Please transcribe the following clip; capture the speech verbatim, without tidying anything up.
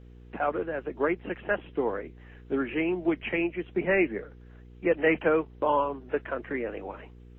touted as a great success story. The regime would change its behavior, yet NATO bombed the country anyway.